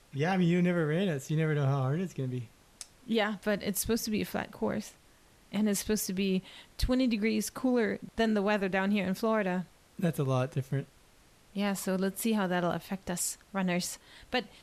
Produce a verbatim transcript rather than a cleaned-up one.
Yeah, I mean, you never ran it, so you never know how hard it's going to be. Yeah, but it's supposed to be a flat course. And it's supposed to be twenty degrees cooler than the weather down here in Florida. That's a lot different. Yeah, so let's see how that'll affect us runners. But